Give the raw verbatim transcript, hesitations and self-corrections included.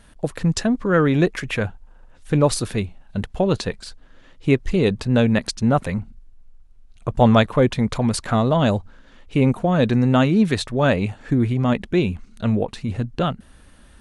Of contemporary literature, philosophy, and politics, he appeared to know next to nothing. Upon my quoting Thomas Carlyle, he inquired in the naivest way who he might be and what he had done.